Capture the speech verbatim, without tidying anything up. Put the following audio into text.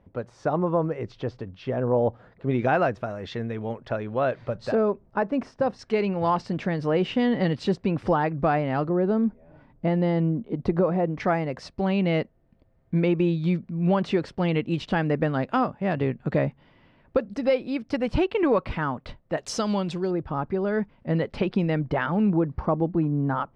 But some of them, it's just a general community guidelines violation. They won't tell you what. But so I think stuff's getting lost in translation, and it's just being flagged by an algorithm. Yeah. And then it, to go ahead and try and explain it, maybe you once you explain it each time, they've been like, oh, yeah, dude, okay. But do they do they take into account that someone's really popular and that taking them down would probably not